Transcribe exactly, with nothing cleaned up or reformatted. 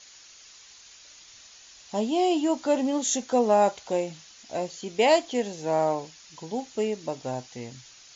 А я ее кормил шоколадкой, а себя терзал, глупые богатые.